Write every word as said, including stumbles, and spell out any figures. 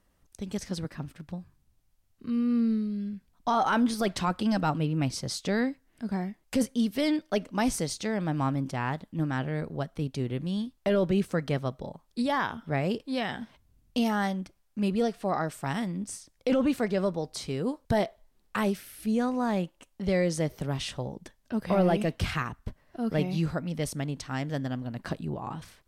I think it's because we're comfortable. Mm. Well, I'm just like talking about maybe my sister. Okay. Because even like my sister and my mom and dad, no matter what they do to me, it'll be forgivable. Yeah. Right? Yeah. And maybe like for our friends, it'll be forgivable too. But I feel like there is a threshold. Okay. Or like a cap. Okay. Like you hurt me this many times and then I'm going to cut you off.